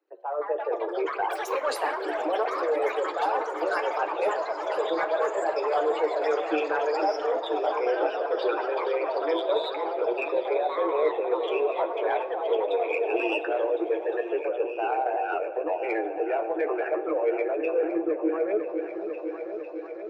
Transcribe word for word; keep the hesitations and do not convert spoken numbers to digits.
Estado tercermundista. ¿Cómo está? Bueno, pues está llena de parques. Es una carretera que lleva muchos años sin arreglarse, en la que las profesionales de Fomento lo único que hacen es ir a parquear. Y claro, evidentemente, pues está, bueno, te voy a poner un ejemplo. En el año dos mil diecinueve